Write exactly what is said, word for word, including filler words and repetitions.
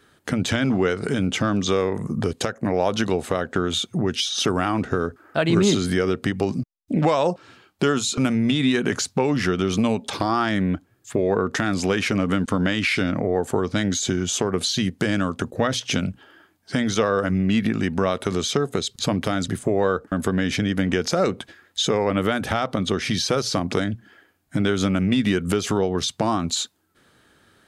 contend with in terms of the technological factors which surround her How do you versus mean? the other people. Well, there's an immediate exposure. There's no time for translation of information or for things to sort of seep in or to question. Things are immediately brought to the surface, sometimes before information even gets out. So an event happens or she says something, and there's an immediate visceral response.